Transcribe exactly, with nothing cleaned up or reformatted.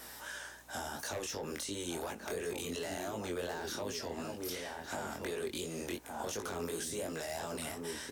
เข้าชมที่วัดเบโรอินแล้วมีเวลาเข้าชมเบโรอินโฮโชคังมิวเซียมแล้วเนี่ย